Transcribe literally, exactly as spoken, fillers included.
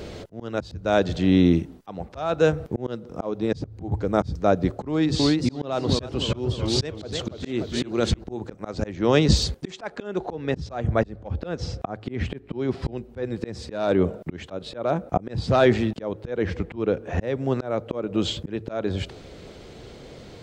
uma na cidade de Amontada, uma audiência pública na cidade de Cruz e uma lá no Centro-Sul, sempre para discutir segurança pública nas regiões. Destacando como mensagens mais importantes, aqui institui o Fundo Penitenciário do Estado do Ceará, a mensagem que altera a estrutura remuneratória dos militares